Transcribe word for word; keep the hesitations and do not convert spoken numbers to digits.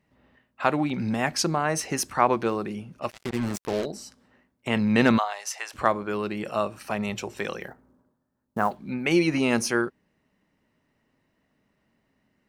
How do we maximize his probability of hitting his goals and minimize his probability of financial failure? Now, maybe the answer